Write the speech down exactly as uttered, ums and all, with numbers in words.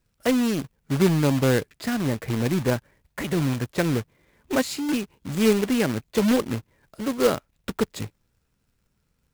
ꯑꯩ room number ꯆꯥꯝꯃ ꯌꯥꯡꯈꯩ ꯃꯔꯤꯗ ꯀꯩꯗꯧꯅꯨꯡꯗ ꯆꯪꯂꯣꯏ꯫ ꯃꯁꯤ ꯌꯦꯡꯕꯗ ꯌꯥꯝꯅ ꯆꯃꯣꯠꯅꯩ ꯑꯗꯨꯒ ꯇꯨꯀꯠꯆꯩ꯫